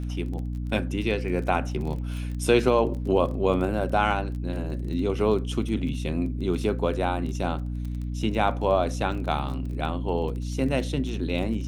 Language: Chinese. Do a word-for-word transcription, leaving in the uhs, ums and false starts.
题目，的确是个大题目。所以说我我们呢，当然，嗯、呃，有时候出去旅行，有些国家，你像新加坡、香港，然后现在甚至连一